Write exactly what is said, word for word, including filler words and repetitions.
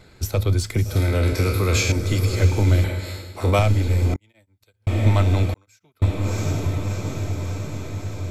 È stato descritto nella letteratura scientifica come probabile, imminente, ma non conosciuto.